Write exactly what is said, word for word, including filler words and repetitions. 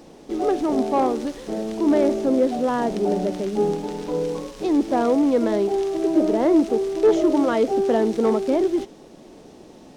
Mas não pode, começam-me as lágrimas a cair. Então, minha mãe, que quebranto, enxugue-me lá esse pranto, não me queres?